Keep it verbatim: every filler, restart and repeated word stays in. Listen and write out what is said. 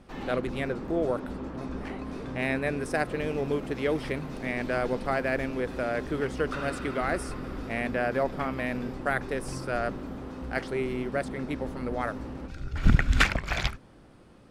That'll be the end of the pool work. And then this afternoon we'll move to the ocean, and uh, we'll tie that in with uh, Cougar Search and Rescue guys, and uh, they'll come and practice uh, actually rescuing people from the water.